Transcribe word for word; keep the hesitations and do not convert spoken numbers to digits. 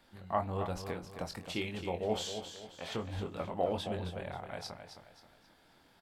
og noget, der skal, der skal tjene vores sundhed, eller vores velvære. Altså.